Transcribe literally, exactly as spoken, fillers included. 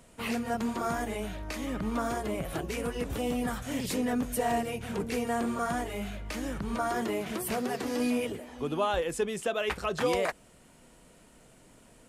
حلمنا بماني ماني غنديرو اللي بغينا جينا من التالي ودينا الماني ماني سهرنا بالليل. Goodbye S M I Islam على Radio.